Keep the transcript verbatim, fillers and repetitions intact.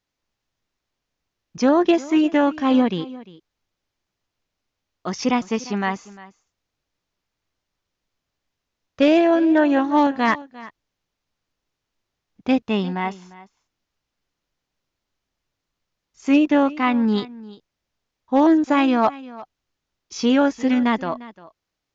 上下水道課よりお知らせします。低温の予報が出ています。水道管に保温剤を使用するなど